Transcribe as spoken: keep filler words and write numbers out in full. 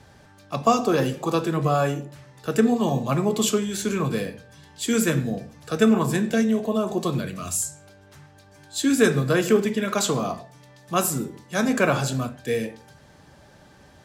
アパートや一戸建ての場合、建物を丸ごと所有するので、修繕も建物全体に行うことになります。修繕の代表的な箇所は、まず屋根から始まって、